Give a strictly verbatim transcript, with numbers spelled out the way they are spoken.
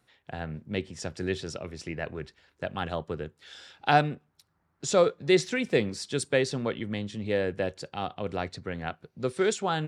um, making stuff delicious, obviously that would that might help with it. Um, so there's three things, just based on what you've mentioned here, that uh, I would like to bring up. The first one